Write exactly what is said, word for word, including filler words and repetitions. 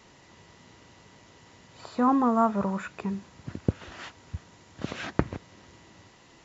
сема лаврушкин